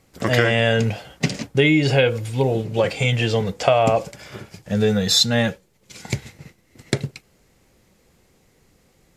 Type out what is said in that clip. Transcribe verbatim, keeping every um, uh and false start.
Okay. And these have little like hinges on the top, and then they snap